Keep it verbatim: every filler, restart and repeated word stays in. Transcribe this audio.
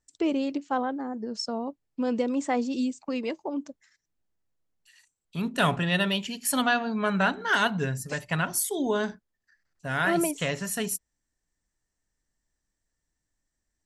esperei ele falar nada, eu só mandei a mensagem e excluí minha conta. Então, primeiramente, que você não vai mandar nada. Você vai ficar na sua, tá? Ah, mas Esquece essa